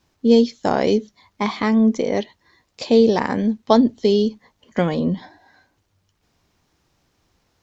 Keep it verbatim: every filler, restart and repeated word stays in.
ieithoedd ehangdir Ceylan, Bontddu, Roinn.